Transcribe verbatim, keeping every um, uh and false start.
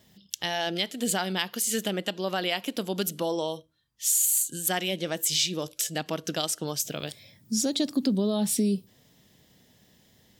Uh, mňa teda zaujíma, ako si sa tam etablovali, aké to vôbec bolo zariadovať si život na portugalskom ostrove. Z začiatku to bolo asi